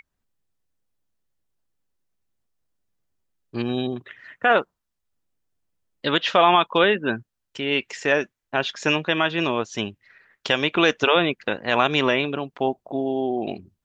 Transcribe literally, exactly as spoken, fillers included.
Hum, cara, eu vou te falar uma coisa que, que você acho que você nunca imaginou, assim, que a microeletrônica, ela me lembra um pouco.